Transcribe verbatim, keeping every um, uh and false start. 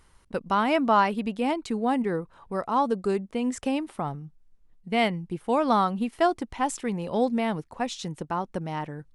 But by and by he began to wonder where all the good things came from. Then, before long, he fell to pestering the old man with questions about the matter.